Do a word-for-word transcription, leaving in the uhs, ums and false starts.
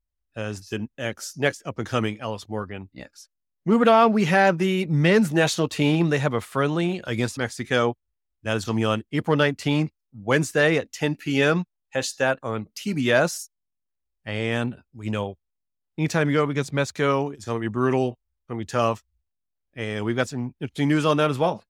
as the next, next up-and-coming Ellis Morgan. Yes. Moving on, we have the men's national team. They have a friendly against Mexico. That is going to be on April nineteenth, Wednesday at ten p.m. Catch that on T B S. And we know anytime you go up against Mexico, it's going to be brutal. It's going to be tough. And we've got some interesting news on that as well.